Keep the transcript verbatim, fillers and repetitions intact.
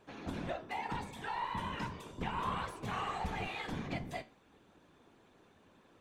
You better stop! You're stalling! It's a